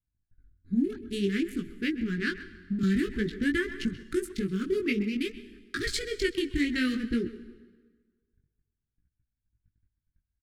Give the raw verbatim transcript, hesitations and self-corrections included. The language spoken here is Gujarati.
હું એઆઈ સોફ્ટવેર દ્વારા મારા પ્રશ્નના ચોક્કસ જવાબો મેળવીને આશ્ચર્યચકિત થઈ ગયો હતો.